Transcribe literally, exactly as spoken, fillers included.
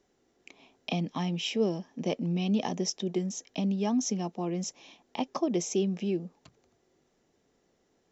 and I'm sure that many other students and young Singaporeans echo the same view